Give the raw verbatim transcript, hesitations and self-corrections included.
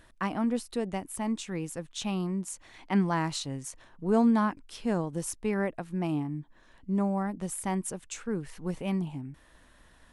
I understood that centuries of chains and lashes will not kill the spirit of man, nor the sense of truth within him.